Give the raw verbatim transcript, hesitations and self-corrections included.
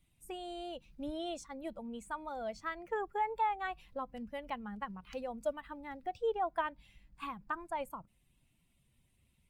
สินี่ฉันอยู่ตรงนี้เสมอฉันคือเพื่อนแกไงเราเป็นเพื่อนกันมาตั้งแต่มัธยมจนมาทำงานก็ที่เดียวกันแถมตั้งใจสอบ